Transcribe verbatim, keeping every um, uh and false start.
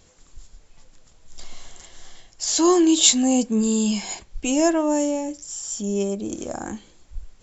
солнечные дни первая серия